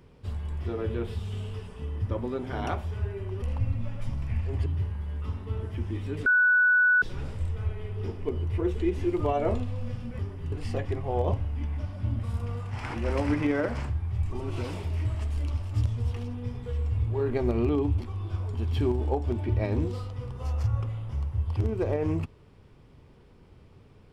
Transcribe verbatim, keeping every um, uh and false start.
that I just doubled in half into two pieces. We'll put the first piece through the bottom to the second hole, and then over here we're going to loop the two open ends through the end